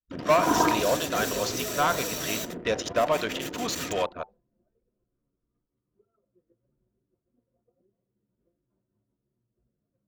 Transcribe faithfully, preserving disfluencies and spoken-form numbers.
War ist Leon in einen rostigen Nagel getreten, der sich dabei durch den Fuß gebohrt hat.